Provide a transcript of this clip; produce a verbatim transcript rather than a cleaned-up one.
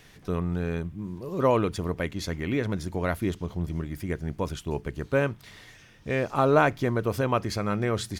τον ε, ρόλο της Ευρωπαϊκής Αγγελίας με τις δικογραφίες που έχουν δημιουργηθεί για την υπόθεση του ΟΠΕΚΕΠΕ, ε, αλλά και με το θέμα της ανανέωσης της